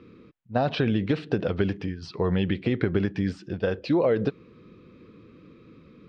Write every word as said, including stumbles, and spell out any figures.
naturally gifted abilities or maybe capabilities that you are